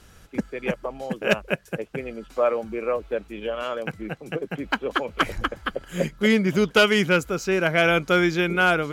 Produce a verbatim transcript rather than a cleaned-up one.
pizzeria famosa e quindi mi sparo un birrozzo artigianale, un, un bel pizzone. Quindi tutta vita stasera, caro Antonio Di Gennaro.